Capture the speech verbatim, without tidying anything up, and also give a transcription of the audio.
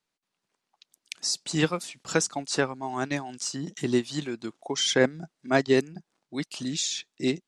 Spire fut presque entièrement anéantie et les villes de Cochem, Mayen, Wittlich et